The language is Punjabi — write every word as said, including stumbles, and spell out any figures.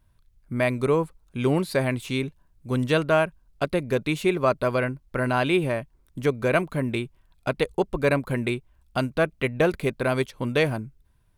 ਮੈਂਗ੍ਰੋਵ ਲੂਣ ਸਹਿਣਸ਼ੀਲ, ਗੁੰਝਲਦਾਰ ਅਤੇ ਗਤੀਸ਼ੀਲ ਵਾਤਾਵਰਣ ਪ੍ਰਣਾਲੀ ਹੈ ਜੋ ਗਰਮ ਖੰਡੀ ਅਤੇ ਉਪ ਗਰਮ ਖੰਡੀ ਅੰਤਰ ਟਿਡਲ ਖੇਤਰਾਂ ਵਿੱਚ ਹੁੰਦੇ ਹਨ।